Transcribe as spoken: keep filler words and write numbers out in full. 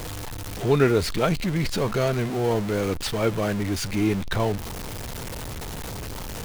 Ohne das Gleichgewichtsorgan im Ohr wäre zweibeiniges Gehen kaum